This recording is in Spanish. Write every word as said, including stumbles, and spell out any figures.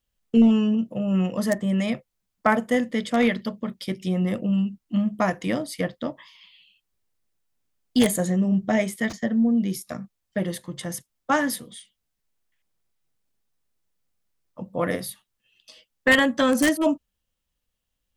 un, un- o sea, tiene parte del techo abierto porque tiene un, un patio, ¿cierto? Y estás en un país tercermundista, pero escuchas pasos, o por eso. Pero entonces, un-